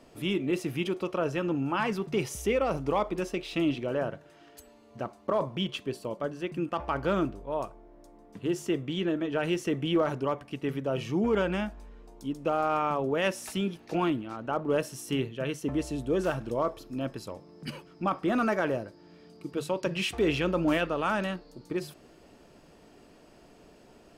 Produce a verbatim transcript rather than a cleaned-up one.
Vi, nesse vídeo eu tô trazendo mais o terceiro airdrop dessa exchange, galera. Da Probit, pessoal, para dizer que não tá pagando, ó. Recebi, né, já recebi o airdrop que teve da Jura, né? E da U S Sync Coin, a W S C. Já recebi esses dois airdrops, né, pessoal? Uma pena, né, galera? Que o pessoal tá despejando a moeda lá, né? O preço